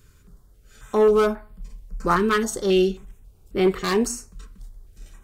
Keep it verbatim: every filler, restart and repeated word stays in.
over one minus a, then times